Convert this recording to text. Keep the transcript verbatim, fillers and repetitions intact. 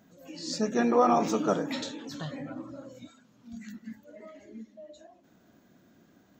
Second one also correct.